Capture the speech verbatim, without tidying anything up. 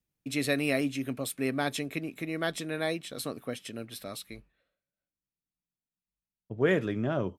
ages, any age you can possibly imagine. Can you can you imagine an age? That's not the question. I'm just asking. Weirdly, no.